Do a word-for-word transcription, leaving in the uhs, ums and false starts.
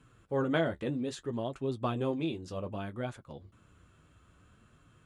For an American, Miss Grammont was by no means autobiographical.